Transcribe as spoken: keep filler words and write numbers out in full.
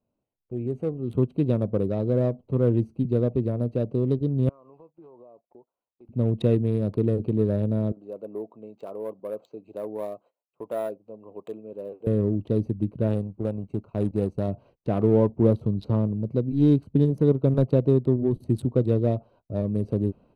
तो ये सब सोच के जाना पड़ेगा अगर आप थोड़ा रिस्की जगह पे जाना चाहते हो, लेकिन नया अनुभव भी होगा आपको। इतना ऊंचाई में अकेले अकेले रहना, ज्यादा लोग नहीं, चारों ओर बर्फ से घिरा हुआ छोटा एकदम होटल में रह रहे हो, ऊंचाई से दिख रहा है पूरा नीचे खाई जैसा, चारों ओर पूरा सुनसान। मतलब ये एक्सपीरियंस अगर करना चाहते हो तो वो सिसु का जगह अ, मैं सजेस्ट